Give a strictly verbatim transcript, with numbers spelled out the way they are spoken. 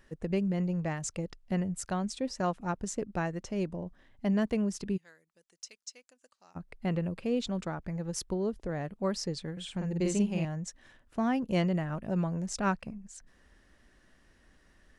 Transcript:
with the big mending basket and ensconced herself opposite by the table, and nothing was to be heard but the tick-tick of the clock and an occasional dropping of a spool of thread or scissors from the busy hands flying in and out among the stockings.